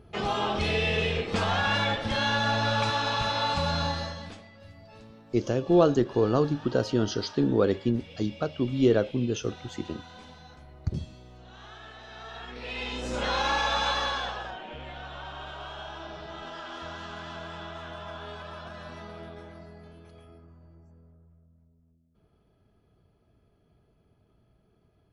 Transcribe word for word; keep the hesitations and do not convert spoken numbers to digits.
Eta hegoaldeko lau diputazioen sostenguarekin aipatu bi erakunde sortu ziren.